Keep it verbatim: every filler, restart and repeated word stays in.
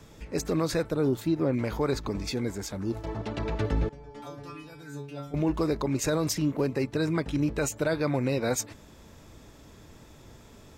Esto no se ha traducido en mejores condiciones de salud. Autoridades de Tlajomulco decomisaron cincuenta y tres maquinitas tragamonedas